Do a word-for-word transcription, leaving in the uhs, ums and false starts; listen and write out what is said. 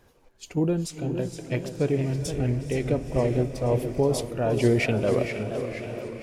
Students conduct experiments and take up projects of post-graduation level.